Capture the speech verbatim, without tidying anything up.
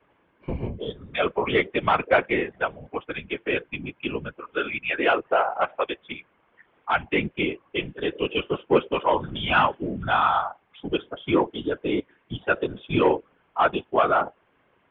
En el projecte marca que damunt pues, tenim que fer divuit quilòmetres de línia d'alta hasta Betxí. Entenc que entre tots els dos puestos on hi ha una subestació que ja té aquesta tensió adequada,